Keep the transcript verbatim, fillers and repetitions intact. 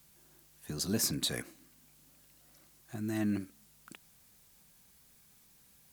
feels listened to. And then